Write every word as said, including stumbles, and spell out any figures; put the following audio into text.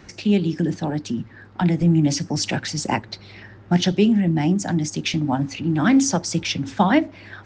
clear legal authority under the Municipal Structures Act. Machobeng remains under Section one thirty-nine, subsection five